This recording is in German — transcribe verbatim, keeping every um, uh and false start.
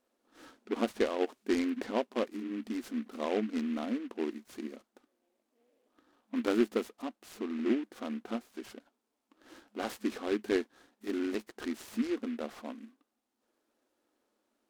Du hast ja auch den Körper in diesen Traum hinein projiziert. Und das ist das absolut Fantastische. Lass dich heute elektrisieren davon.